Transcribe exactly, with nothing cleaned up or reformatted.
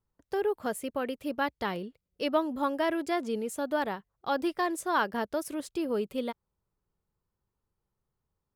ଛାତରୁ ଖସିପଡ଼ିଥିବା ଟାଇଲ୍ ଏବଂ ଭଙ୍ଗାରୁଜା ଜିନିଷ ଦ୍ୱାରା ଅଧିକାଂଶ ଆଘାତ ସୃଷ୍ଟି ହୋଇଥିଲା ।